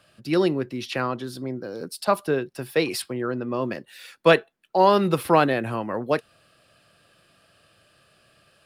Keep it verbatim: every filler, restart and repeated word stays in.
dealing with these challenges. I mean, the, it's tough to to face when you're in the moment. But on the front end, Homer, what